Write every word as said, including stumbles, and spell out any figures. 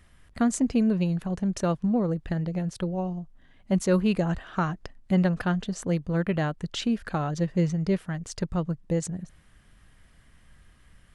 Konstantin Levine felt himself morally pinned against a wall, and so he got hot and unconsciously blurted out the chief cause of his indifference to public business.